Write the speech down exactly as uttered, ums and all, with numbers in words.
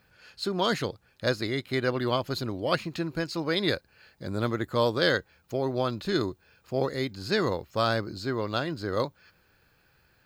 Sue Marshall has the A K W office in Washington, Pennsylvania, and the number to call there, four one two, four eight zero, five zero nine zero.